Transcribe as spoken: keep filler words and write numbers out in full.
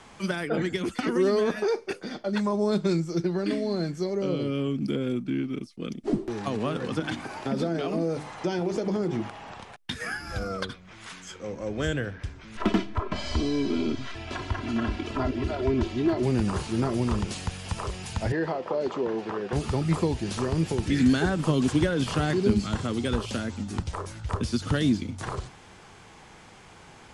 back. Let me get my rematch. I need my ones. Run the ones. Hold on. Oh, no, dude, that's funny. Oh, what? What's that? Nah, Zion, uh, Zion, what's that behind you? Uh, a, a winner. You're not, you're not winning. You're not winning this. You're not winning this. I hear how quiet you are over there. Don't don't be focused. You're unfocused. He's mad focused. We gotta distract him. I thought we gotta distract him, dude. This is crazy.